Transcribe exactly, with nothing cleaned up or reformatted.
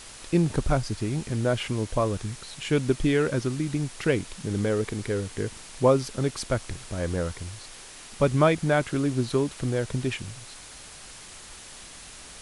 Incapacity in national politics should appear as a leading trait in American character was unexpected by Americans, but might naturally result from their conditions.